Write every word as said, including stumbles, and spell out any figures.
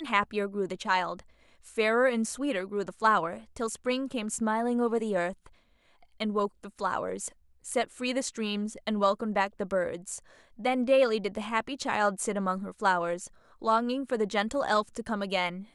happier grew the child. Fairer and sweeter grew the flower, till spring came smiling over the earth, and woke the flowers, set free the streams, and welcomed back the birds. Then daily did the happy child sit among her flowers, longing for the gentle elf to come again,